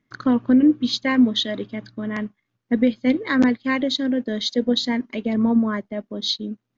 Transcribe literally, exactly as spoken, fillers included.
کارکنان بیشتر مشارکت کنند و بهترین عملکردشان را داشته باشند اگر ما مودب باشیم.